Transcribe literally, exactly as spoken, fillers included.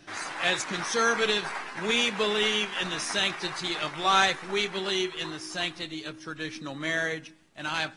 As conservatives, we believe in the sanctity of life. We believe in the sanctity of traditional marriage, and I